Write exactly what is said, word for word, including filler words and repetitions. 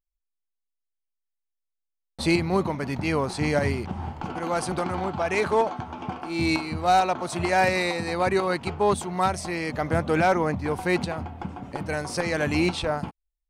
Sí, muy competitivo, sí, hay, yo creo que va a ser un torneo muy parejo y va a dar la posibilidad de, de varios equipos sumarse campeonato largo, veintidós fechas, entran seis a la liguilla.